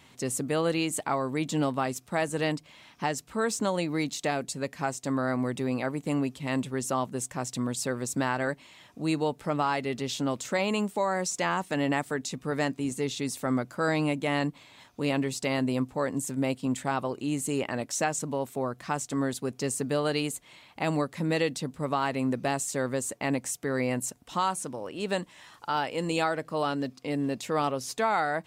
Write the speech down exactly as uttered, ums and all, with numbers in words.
Disabilities, our regional vice president, has personally reached out to the customer, and we're doing everything we can to resolve this customer service matter. We will provide additional training for our staff in an effort to prevent these issues from occurring again. We understand the importance of making travel easy and accessible for customers with disabilities, and we're committed to providing the best service and experience possible. Even uh, in the article on the in the Toronto Star,